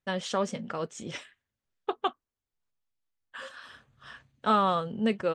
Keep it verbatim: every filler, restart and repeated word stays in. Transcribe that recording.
但稍显高级。嗯，那个